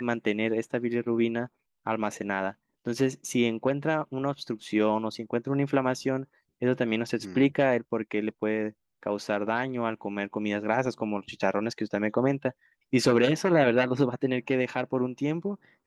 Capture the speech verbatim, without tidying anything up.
mantener esta bilirrubina almacenada. Entonces, si encuentra una obstrucción o si encuentra una inflamación, eso también nos explica el por qué le puede causar daño al comer comidas grasas como los chicharrones que usted me comenta. Y sobre eso, la verdad, los va a tener que dejar por un tiempo